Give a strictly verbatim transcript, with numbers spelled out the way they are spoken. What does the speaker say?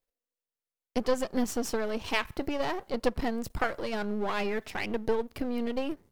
It doesn't necessarily have to be that. It depends partly on why you're trying to build community.